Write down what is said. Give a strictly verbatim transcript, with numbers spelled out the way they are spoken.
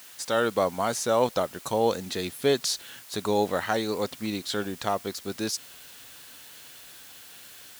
started by myself, Doctor Cole, and Jay Fitz to go over high-yield orthopedic surgery topics, but this